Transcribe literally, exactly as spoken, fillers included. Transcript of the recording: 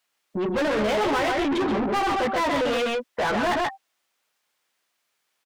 இவ்வளவு நேரம் மழை பெஞ்சு முன்பாக கட்டாகலையே.